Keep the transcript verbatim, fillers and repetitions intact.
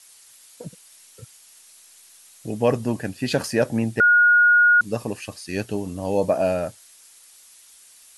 وبرضه كان في شخصيات مين تاني دخلوا في شخصيته ان هو بقى